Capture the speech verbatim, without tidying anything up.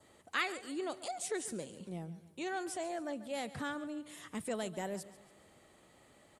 I, you know, interests me. Yeah. You know what I'm saying? Like, yeah, comedy, I feel like that is